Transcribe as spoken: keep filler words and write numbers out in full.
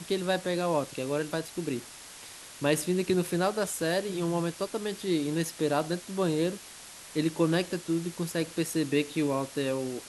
que ele vai pegar o Otto, que agora ele vai descobrir. Mas vindo aqui no final da série, em um momento totalmente inesperado, dentro do banheiro, ele conecta tudo e consegue perceber que o Walter é o,